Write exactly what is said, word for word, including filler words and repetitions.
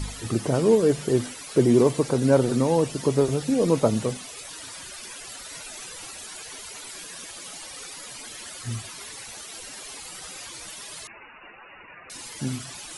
complicado? ¿Es, es peligroso caminar de noche, cosas así, o no tanto? Mm.